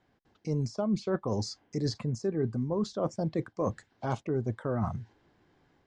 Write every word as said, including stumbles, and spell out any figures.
In some circles, it is considered the most authentic book after the Quran.